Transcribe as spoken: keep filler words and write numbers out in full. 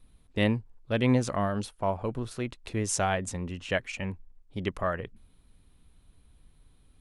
Then, letting his arms fall hopelessly to his sides in dejection, he departed.